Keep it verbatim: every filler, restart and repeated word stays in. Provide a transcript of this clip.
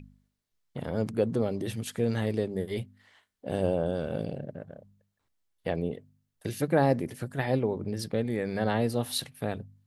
يعني انا بجد ما عنديش مشكله نهائي، لان ايه، آه يعني الفكره عادي، الفكره حلوه بالنسبه لي، ان انا عايز افصل فعلا.